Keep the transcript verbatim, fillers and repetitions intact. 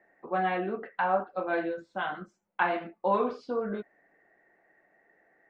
When I look out over your sands, I am also looking